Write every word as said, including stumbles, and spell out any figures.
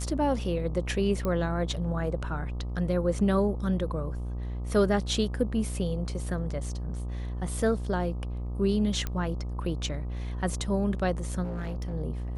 Just about here the trees were large and wide apart, and there was no undergrowth, so that she could be seen to some distance, a sylph-like, greenish-white creature, as toned by the sunlight and leafage.